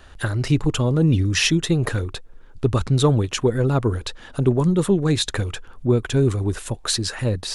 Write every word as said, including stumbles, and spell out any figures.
and he put on a new shooting coat, the buttons on which were elaborate, and a wonderful waistcoat worked over with foxes' heads.